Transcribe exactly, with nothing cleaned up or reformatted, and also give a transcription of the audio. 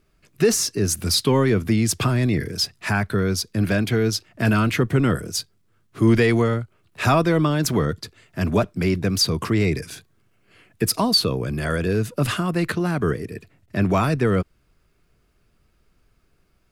This is the story of these pioneers, hackers, inventors, and entrepreneurs, who they were, how their minds worked, and what made them so creative. It's also a narrative of how they collaborated and why there are